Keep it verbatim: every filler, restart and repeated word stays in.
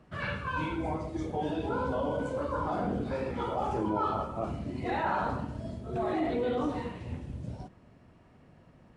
Do you want to hold it low and start the time? Or just let it go? Yeah.